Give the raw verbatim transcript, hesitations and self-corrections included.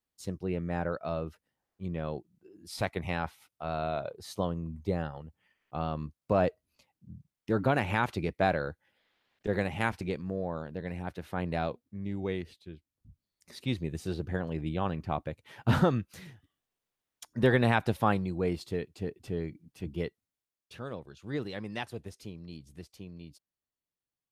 simply a matter of, you know, second half uh, slowing down. Um, but they're going to have to get better. They're going to have to get more. They're going to have to find out new ways to, excuse me, this is apparently the yawning topic. Um, they're going to have to find new ways to, to, to, to get turnovers. Really. I mean, that's what this team needs. This team needs